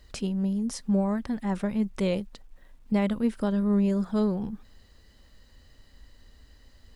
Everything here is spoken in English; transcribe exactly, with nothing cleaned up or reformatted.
Tea means more than ever it did, now that we've got a real home.